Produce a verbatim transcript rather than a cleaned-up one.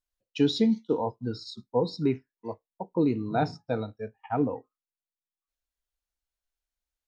choosing two of the supposedly vocally less talented Hello!